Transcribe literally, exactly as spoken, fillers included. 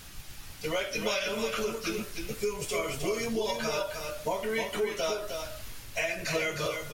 Directed by Emma Clifton, the film stars William Walcott, Marguerite Courtot, and Claire Bow.